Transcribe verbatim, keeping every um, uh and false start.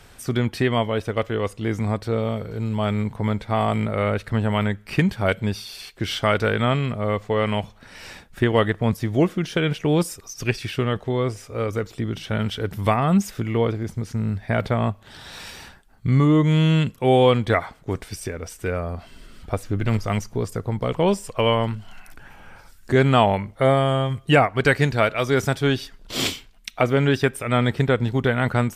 zu dem Thema, weil ich da gerade wieder was gelesen hatte in meinen Kommentaren. Äh, ich kann mich an meine Kindheit nicht gescheit erinnern. Äh, vorher noch, Februar geht bei uns die Wohlfühl-Challenge los. Das ist ein richtig schöner Kurs. Äh, Selbstliebe-Challenge Advanced für die Leute, die es ein bisschen härter mögen. Und ja, gut, wisst ihr ja, dass der passive Bindungsangstkurs, der kommt bald raus. Aber genau. Äh, ja, mit der Kindheit. Also jetzt natürlich, also wenn du dich jetzt an deine Kindheit nicht gut erinnern kannst,